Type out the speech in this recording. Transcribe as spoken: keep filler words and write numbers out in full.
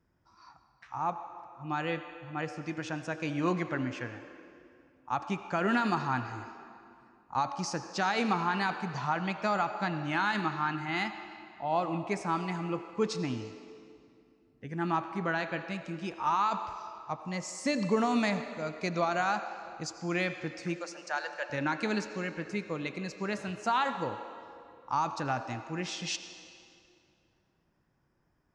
आप हमारे हमारी स्तुति प्रशंसा के योग्य परमेश्वर हैं। आपकी करुणा महान है, आपकी सच्चाई महान है, आपकी धार्मिकता और आपका न्याय महान है, और उनके सामने हम लोग कुछ नहीं हैं। लेकिन हम आपकी बड़ाई करते हैं क्योंकि आप अपने सिद्ध गुणों में के द्वारा इस पूरे पृथ्वी को संचालित करते हैं। ना केवल इस पूरे पृथ्वी को, लेकिन इस पूरे संसार को आप चलाते हैं, पूरी सृष्टि